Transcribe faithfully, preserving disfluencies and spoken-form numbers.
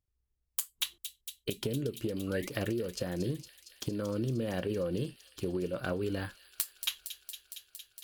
I kin lupiem ngwec aryo cani kinongo ni me aryo ni kiwilo awila.